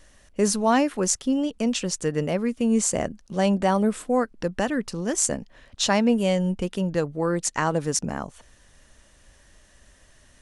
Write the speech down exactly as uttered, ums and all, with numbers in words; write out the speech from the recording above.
His wife was keenly interested in everything he said, laying down her fork the better to listen, chiming in, taking the words out of his mouth.